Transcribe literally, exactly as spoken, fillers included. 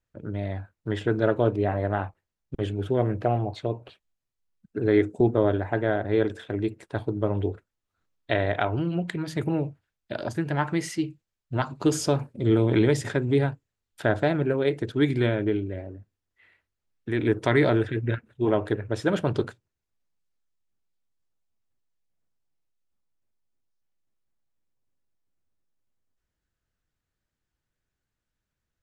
ما- مش للدرجات دي يعني يا جماعة. مش بطولة من تمن ماتشات زي الكوبا ولا حاجة هي اللي تخليك تاخد بالون دور. آه، أو ممكن مثلا يكونوا، أصل أنت معاك ميسي ومعاك القصة اللي, اللي ميسي خد بيها، ففاهم اللي هو إيه تتويج ل- لل- لل- للطريقة اللي خد بيها البطولة وكده، بس ده مش منطقي.